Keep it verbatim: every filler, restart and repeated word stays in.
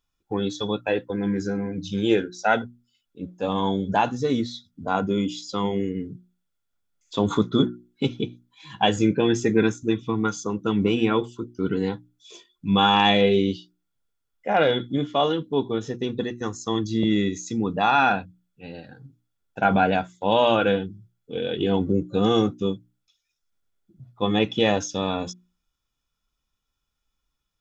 Com isso eu vou estar economizando dinheiro, sabe? Então, dados é isso. Dados são, são o futuro. Assim como a segurança da informação também é o futuro, né? Mas, cara, me fala um pouco, você tem pretensão de se mudar, é, trabalhar fora, é, em algum canto? Como é que é a sua...